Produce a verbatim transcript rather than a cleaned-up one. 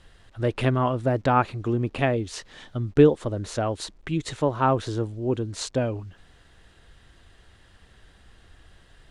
And they came out of their dark and gloomy caves, and built for themselves beautiful houses of wood and stone.